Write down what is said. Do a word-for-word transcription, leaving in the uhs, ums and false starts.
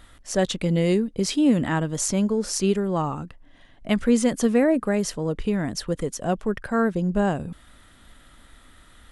Such a canoe is hewn out of a single cedar log, and presents a very graceful appearance with its upward curving bow.